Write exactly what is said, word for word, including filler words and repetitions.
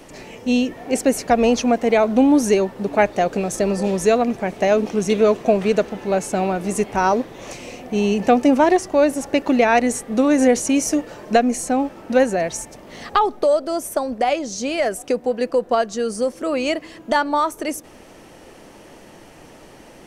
e especificamente o material do museu do quartel, que nós temos um museu lá no quartel, inclusive eu convido a população a visitá-lo. E, então tem várias coisas peculiares do exercício da missão do Exército. Ao todo, são dez dias que o público pode usufruir da mostra